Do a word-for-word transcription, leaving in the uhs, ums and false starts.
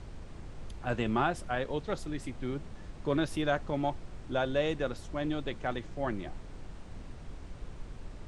Además, hay otra solicitud conocida como la Ley del Sueño de California.